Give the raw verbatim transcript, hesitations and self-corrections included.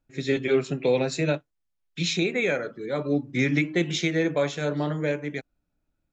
nefes ediyorsun. Dolayısıyla bir şey de yaratıyor. Ya bu birlikte bir şeyleri başarmanın verdiği bir